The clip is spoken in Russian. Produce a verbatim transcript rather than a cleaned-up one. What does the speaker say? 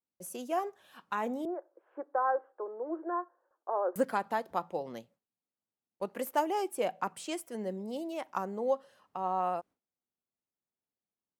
Россиян, они считают, что нужно, а, закатать по полной. Вот представляете, общественное мнение, оно, а